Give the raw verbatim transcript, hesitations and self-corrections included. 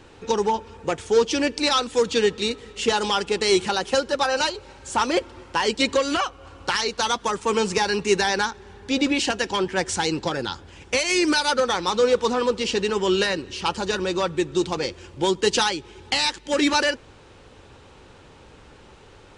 করব but fortunately unfortunately share মার্কেটে এই খেলা খেলতে পারে নাই সামিট তাই কি করলো তাই তারা পারফরম্যান্স গ্যারান্টি দেয় না পিডিবির সাথে কন্ট্রাক্ট সাইন করে না এই ম্যারাডোনার মাননীয় প্রধানমন্ত্রী সেদিনও বললেন সাত হাজার মেগাওয়াট বিদ্যুৎ হবে বলতে চাই এক পরিবারের